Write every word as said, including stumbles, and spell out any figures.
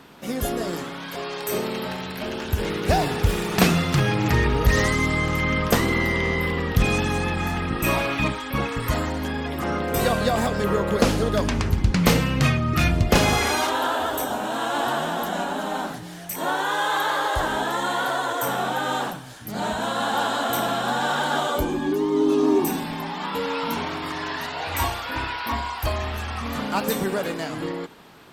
His name. Hey! Y'all, y'all help me real quick. Here we go. I think we're ready now.